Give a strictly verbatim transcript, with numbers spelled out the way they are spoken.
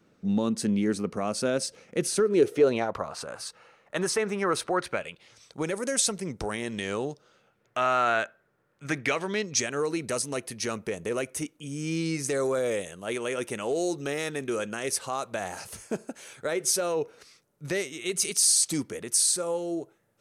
months and years of the process, it's certainly a feeling out process. And the same thing here with sports betting. Whenever there's something brand new, uh, the government generally doesn't like to jump in. They like to ease their way in, like like, like an old man into a nice hot bath, right? So they, it's it's stupid. It's so